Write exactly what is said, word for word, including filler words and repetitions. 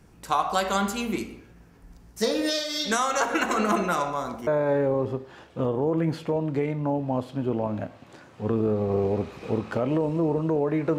Talk like on T V. T V. No, no, no, no, no, monkey. Rolling Stone gain no mass ni சொல்லுவாங்க. ஒரு ஒரு கல்ல வந்து உருண்டு ஓடிட்டு